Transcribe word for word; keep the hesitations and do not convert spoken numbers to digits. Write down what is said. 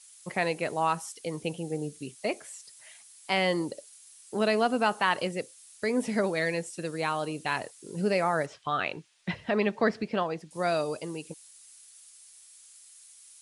kind of get lost in thinking they need to be fixed. And what I love about that is it brings their awareness to the reality that who they are is fine. I mean, of course, we can always grow and we can